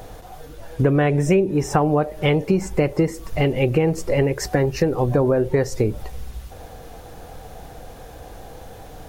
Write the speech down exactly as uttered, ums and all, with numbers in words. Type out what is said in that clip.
The magazine is somewhat anti-statist and against an expansion of the welfare state.